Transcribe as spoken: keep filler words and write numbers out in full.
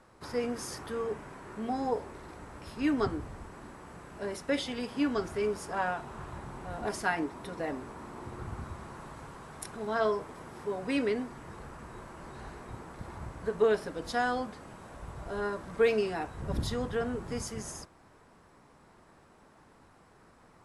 things to more human, especially human things are uh, assigned to them. While for women, the birth of a child, uh, bringing up of children, this is